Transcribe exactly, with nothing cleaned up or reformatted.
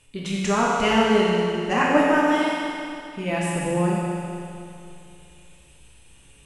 "Did you drop down in that way, my lad?" he asked the boy.